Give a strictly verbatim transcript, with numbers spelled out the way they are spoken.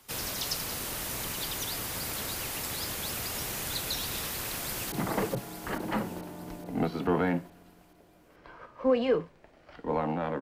Missus Broveen. Who are you? Well, I'm not a